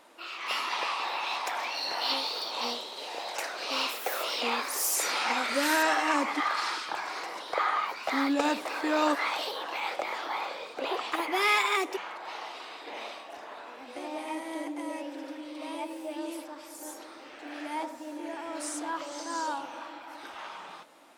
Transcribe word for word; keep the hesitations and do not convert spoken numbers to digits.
Sabat. Tulad